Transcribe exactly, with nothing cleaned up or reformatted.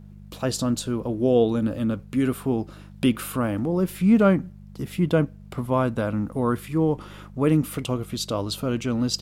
placed onto a wall in a, in a beautiful big frame. Well, if you don't if you don't provide that, and, or if your wedding photography style, as photojournalist,